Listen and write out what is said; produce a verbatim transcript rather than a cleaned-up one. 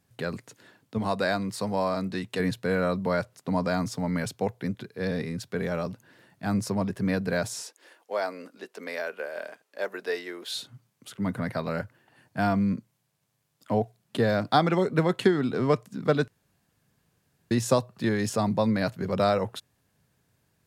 enkelt. De hade en som var en dykarinspirerad boett. De hade en som var mer sportinspirerad. En som var lite mer dress. Och en lite mer uh, everyday use, skulle man kunna kalla det. Um, och uh, nej, men det var, det var kul. Det var väldigt... Vi satt ju i samband med att vi var där också